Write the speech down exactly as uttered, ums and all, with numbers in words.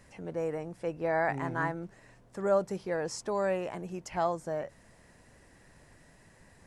intimidating figure, mm-hmm. and I'm thrilled to hear his story, and he tells it